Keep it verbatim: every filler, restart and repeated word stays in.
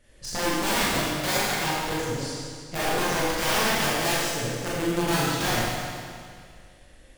So you might have a business that was a kind of exit that we want to check.